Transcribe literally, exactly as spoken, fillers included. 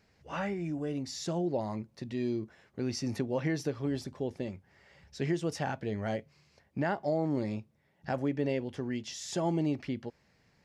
Why are you waiting so long to do release season two? Well, here's the, here's the cool thing. So here's what's happening, right? Not only have we been able to reach so many people,